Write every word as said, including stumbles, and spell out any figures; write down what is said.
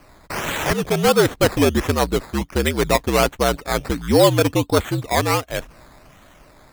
And it's another special edition of the free clinic where Doctor Raj plans answer your medical questions on our F